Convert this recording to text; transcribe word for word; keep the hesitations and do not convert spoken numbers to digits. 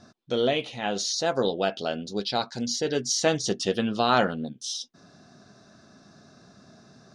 The lake has several wetlands which are considered sensitive environments.